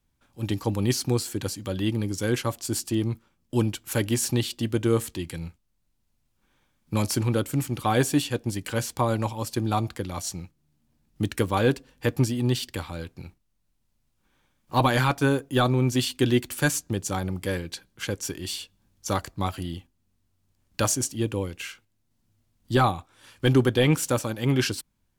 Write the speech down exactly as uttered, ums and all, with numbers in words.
und den Kommunismus für das überlegene Gesellschaftssystem und »Vergiss nicht die Bedürftigen«. neunzehnhundertfünfunddreißig hätten sie Crespal noch aus dem Land gelassen. Mit Gewalt hätten sie ihn nicht gehalten. »Aber er hatte ja nun sich gelegt fest mit seinem Geld, schätze ich«, sagt Marie. Das ist ihr Deutsch. Ja, wenn du bedenkst, dass ein englisches